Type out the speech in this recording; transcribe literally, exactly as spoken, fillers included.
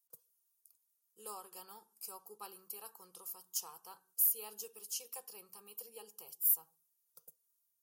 L'organo, che occupa l'intera controfacciata, si erge per circa trenta metri di altezza.